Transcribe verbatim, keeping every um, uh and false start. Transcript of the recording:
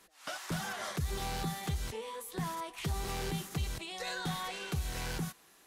I know what it feels like. Come on, make me feel alive.